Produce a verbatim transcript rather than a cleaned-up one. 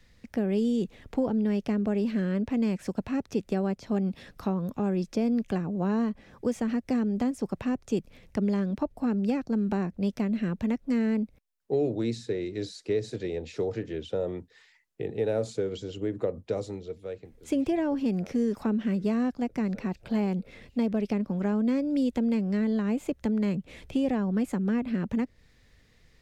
เกอรี่ผู้อำนวยการบริหารแผนกสุขภาพจิตเยาวชนของ Origin กล่าวว่าอุตสาหกรรมด้านสุขภาพจิตกำลังพบความยากลำบากในการหาพนักงาน All we see is scarcity and shortages. Um, in, in our services, we've got dozens of vacant positions. สิ่งที่เราเห็นคือความหายากและการขาดแคลนในบริการของเรานั้นมีตำแหน่งงานหลายสิบตำแหน่งที่เราไม่สามารถหาพนัก